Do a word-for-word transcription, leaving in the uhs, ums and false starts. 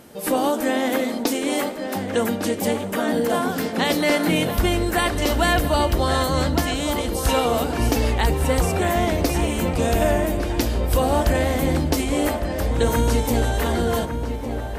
For granted, don't you take my love. And anything that you ever wanted, it's yours. Access granted, girl. For granted, don't you take my love.